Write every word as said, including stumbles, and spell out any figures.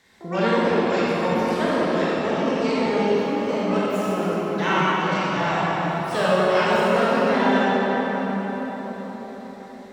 What are the like, well, to start with, like, what do you get really into and what's, like, not getting done? So, I was looking at